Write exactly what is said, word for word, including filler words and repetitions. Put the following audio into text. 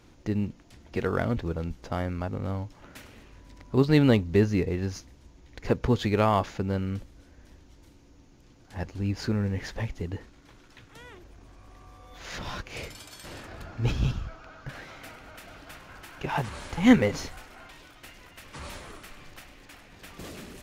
didn't get around to it on time. I don't know. I wasn't even like busy. I just kept pushing it off, and then I had to leave sooner than expected. Fuck me. God damn it.